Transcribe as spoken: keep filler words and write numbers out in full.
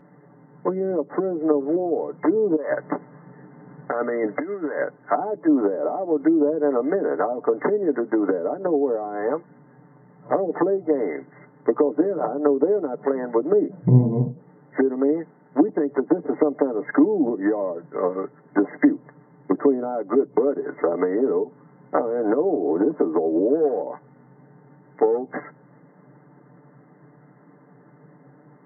Well, you're a prisoner of war. Do that. I mean, do that. I do that. I will do that in a minute. I'll continue to do that. I know where I am. I don't play games because they're, I know they're not playing with me. Mm-hmm. See what I mean? We think that this is some kind of schoolyard uh, dispute between our good buddies. I mean, you know, I mean, no, this is a war, folks.